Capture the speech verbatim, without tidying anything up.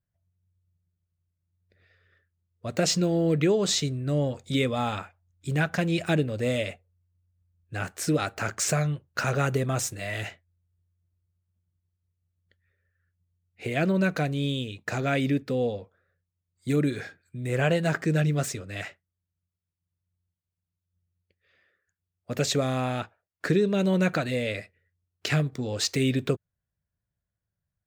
私の両親の家は田舎にあるので、夏はたくさん蚊が出ますね。部屋の中に蚊がいると夜寝られなくなりますよね。私は車の中でキャンプをしていると